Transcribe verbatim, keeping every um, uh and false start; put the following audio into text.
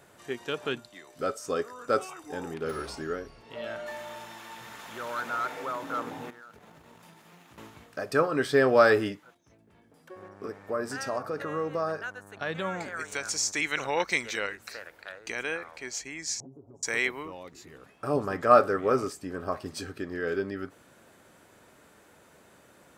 Picked up a... That's like, that's enemy diversity, right? Yeah. You're not welcome here. I don't understand why he... Like, why does he talk like a robot? I don't... That's a Stephen Hawking joke. Get it? Because he's disabled. Oh my god, there was a Stephen Hawking joke in here. I didn't even...